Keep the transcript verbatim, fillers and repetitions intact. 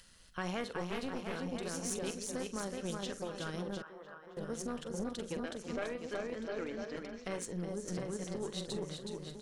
I had already begun to suspect that my friendship with Diana was not altogether as in wisdom was thought to.